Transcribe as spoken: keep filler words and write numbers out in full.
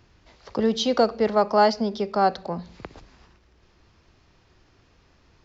включи как первоклассники катку